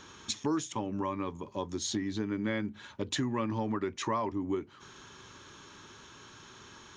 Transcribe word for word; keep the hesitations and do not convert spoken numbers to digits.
his first home run of, of the season, and then a two-run homer to Trout, who would